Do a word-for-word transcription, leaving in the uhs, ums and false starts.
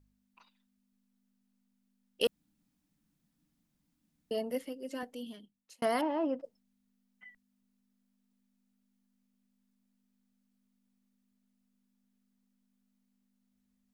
एक गेंदें फेंकी जाती हैं। छह है ये तो।